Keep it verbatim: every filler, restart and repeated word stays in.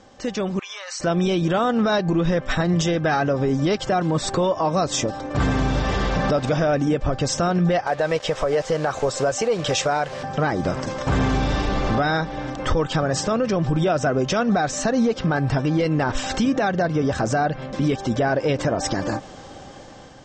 جمهوری اسلامی ایران و گروه پنج به علاوه یک در مسکو آغاز شد. دادگاه عالی پاکستان به عدم کفایت نخست وزیر این کشور رأی داد و ترکمنستان و جمهوری آذربایجان بر سر یک منطقه نفتی در دریای خزر به یکدیگر اعتراض کردند.